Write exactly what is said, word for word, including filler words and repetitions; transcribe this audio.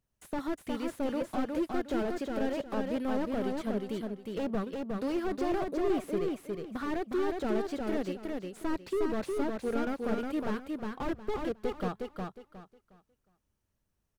ଶହ ତିରିଶରୁ ଅଧିକ ଚଳଚ୍ଚିତ୍ରରେ ଅଭିନୟ କରିଛନ୍ତି ଏବଂ ଦୁଇ ହଜାର ଉଣେଇଶରେ ଭାରତୀୟ ଚଳଚ୍ଚିତ୍ରରେ ଷାଠିଏ ବର୍ଷ ପୂରଣ କରିଥିବା ଅଳ୍ପ କେତେକ